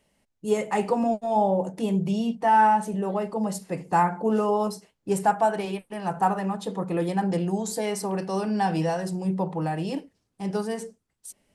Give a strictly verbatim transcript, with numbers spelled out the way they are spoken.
Y eh, hay como tienditas y luego hay como espectáculos y está padre ir en la tarde noche porque lo llenan de luces, sobre todo en Navidad es muy popular ir. Entonces,